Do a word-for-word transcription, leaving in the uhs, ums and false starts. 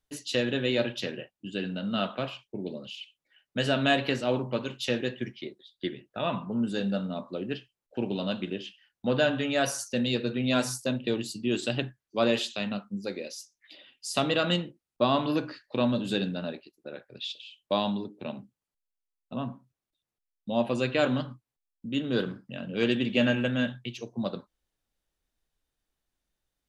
çevre ve yarı çevre üzerinden ne yapar? Kurgulanır. Mesela merkez Avrupa'dır, çevre Türkiye'dir gibi. Tamam mı? Bunun üzerinden ne yapılabilir? Kurgulanabilir. Modern dünya sistemi ya da dünya sistem teorisi diyorsa hep Wallerstein aklınıza gelsin. Samiramin bağımlılık kuramı üzerinden hareket eder arkadaşlar. Bağımlılık kuramı. Tamam. Muhafazakar mı? Bilmiyorum. Yani öyle bir genelleme hiç okumadım.